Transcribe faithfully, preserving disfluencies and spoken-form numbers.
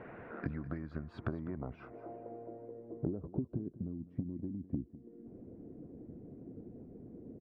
Ljubezen sprejemaš. Lahko te naučimo deliti.